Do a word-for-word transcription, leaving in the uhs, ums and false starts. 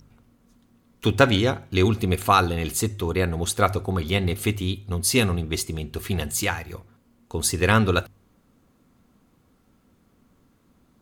Tuttavia, le ultime falle nel settore hanno mostrato come gli N F T non siano un investimento finanziario, considerando la